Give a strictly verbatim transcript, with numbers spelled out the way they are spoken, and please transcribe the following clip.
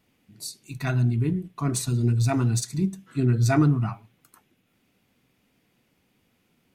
I cada nivell consta d'un examen escrit i un examen oral.